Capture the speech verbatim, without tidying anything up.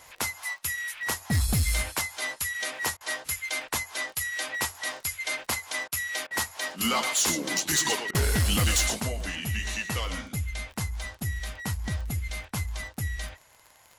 Lapsus Discotech, la disco móvil digital.